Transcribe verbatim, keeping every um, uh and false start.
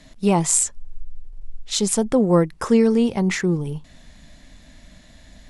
Yes. She said the word clearly and truly.